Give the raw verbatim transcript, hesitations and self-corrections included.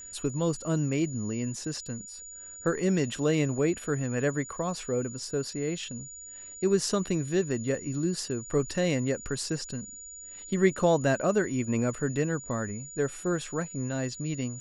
with most unmaidenly insistence. Her image lay in wait for him at every crossroad of association. It was something vivid yet elusive, protean yet persistent. He recalled that other evening of her dinner party, their first recognized meeting.